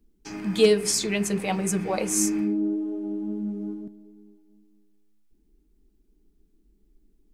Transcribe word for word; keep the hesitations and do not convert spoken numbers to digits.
give students and families a voice.